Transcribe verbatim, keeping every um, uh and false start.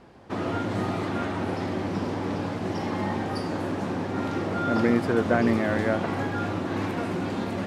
I'll bring you to the dining area.